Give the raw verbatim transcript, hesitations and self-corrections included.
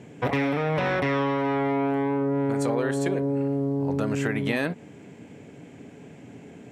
That's all there is to it. I'll demonstrate again.